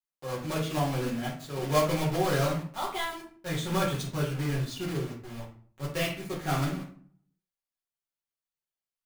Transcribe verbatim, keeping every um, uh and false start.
or much longer than that. So welcome aboard, Ellen. Welcome. Thanks so much. It's a pleasure being in the studio with you. Well, thank you for coming.